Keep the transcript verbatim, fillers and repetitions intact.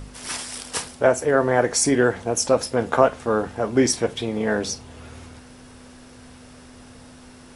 That's aromatic cedar. That stuff's been cut for at least fifteen years.